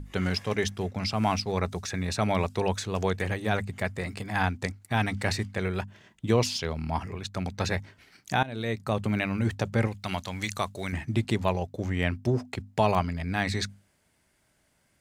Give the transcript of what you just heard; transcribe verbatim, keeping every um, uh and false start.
esteettömyys todistuu, kun saman suorituksen ja samoilla tuloksilla voi tehdä jälkikäteenkin äänten, äänen käsittelyllä, jos se on mahdollista, mutta se äänen leikkautuminen on yhtä peruuttamaton vika kuin digivalokuvien puhkipalaminen. Näin siis